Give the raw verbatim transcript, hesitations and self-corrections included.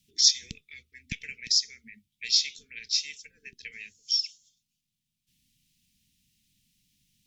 producció augmenta progressivament, així com la xifra de treballadors.